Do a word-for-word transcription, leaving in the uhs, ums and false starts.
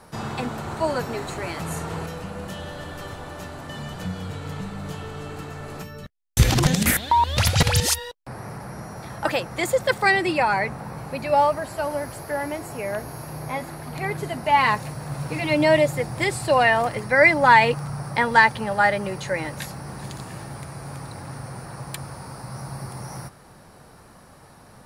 and full of nutrients. Okay, this is the front of the yard. We do all of our solar experiments here. As compared to the back, you're going to notice that this soil is very light and lacking a lot of nutrients.